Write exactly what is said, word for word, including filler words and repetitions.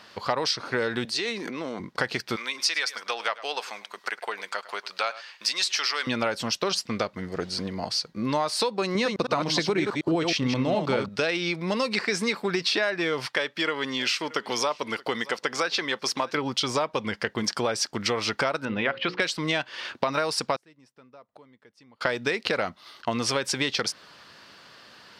хороших людей, ну, каких-то ну, интересных Долгополов, он такой прикольный какой-то, да. Денис Чужой мне нравится, он же тоже стендапами вроде занимался. Но особо нет, потому что, я говорю, их очень много, да и многих из них уличали в копировании шуток у западных комиков. Так зачем я посмотрю лучше западных, какую-нибудь классику Джорджа Кардина? Я хочу сказать, что мне понравился последний стендап комика Тима Хайдекера, он называется «Вечер».